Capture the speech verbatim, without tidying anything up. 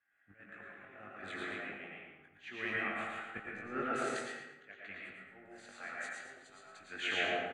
Mental is remaining. Sure enough, it's lust, getting from both sides to the shore.